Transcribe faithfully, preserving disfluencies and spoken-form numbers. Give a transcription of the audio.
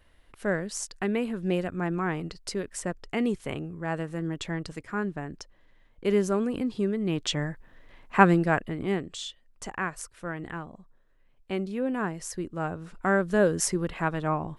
First, I may have made up my mind to accept anything rather than return to the convent. It is only in human nature, having got an inch, to ask for an ell. And you and I, sweet love, are of those who would have it all.